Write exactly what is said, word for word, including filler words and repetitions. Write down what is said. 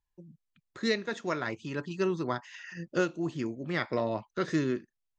เพื่อนก็ชวนหลายทีแล้วพี่ก็รู้สึกว่าเออกูหิวกูไม่อยากรอก็คือ